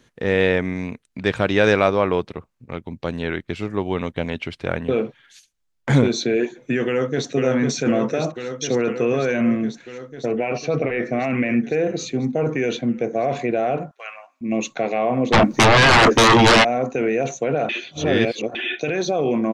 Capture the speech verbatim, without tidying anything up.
em, dejaría de lado al otro, al compañero, y que eso es lo bueno que han hecho este año. Sí, sí, sí. Y yo creo que esto también se nota, sobre todo en el Barça tradicionalmente, si un partido se empezaba a girar, bueno, nos cagábamos de encima y ya te veías fuera. O sea, tres a uno,